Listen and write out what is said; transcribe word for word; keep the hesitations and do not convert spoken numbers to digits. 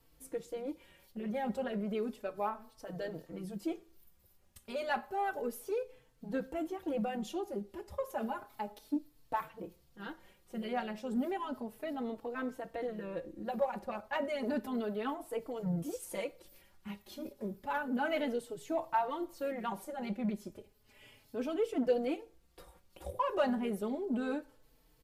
Ce que je t'ai mis, le lien autour de la vidéo, tu vas voir, ça te donne les outils. Et la peur aussi de ne pas dire les bonnes choses et de ne pas trop savoir à qui parler. Hein. C'est d'ailleurs la chose numéro un qu'on fait dans mon programme qui s'appelle le laboratoire A D N de ton audience, c'est qu'on dissèque à qui on parle dans les réseaux sociaux avant de se lancer dans les publicités. Aujourd'hui, je vais te donner trois bonnes raisons de